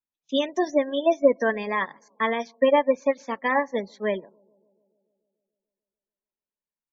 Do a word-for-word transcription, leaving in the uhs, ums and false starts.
cientos de miles de toneladas, a la espera de ser sacadas del suelo.